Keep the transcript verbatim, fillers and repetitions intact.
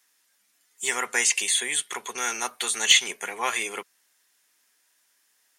Європейський Союз пропонує надто значні переваги європейським